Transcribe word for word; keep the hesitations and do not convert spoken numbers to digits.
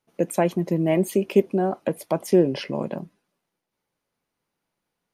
bezeichnete Nancy Kittner als Bazillenschleuder.